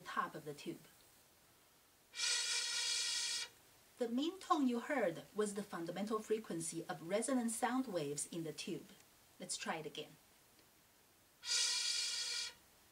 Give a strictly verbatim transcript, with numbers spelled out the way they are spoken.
top of the tube. The mean tone you heard was the fundamental frequency of resonant sound waves in the tube. Let's try it again.